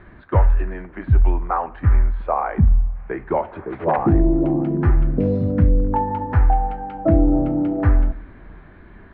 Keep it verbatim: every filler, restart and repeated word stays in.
It's got an invisible mountain inside. They got to climb.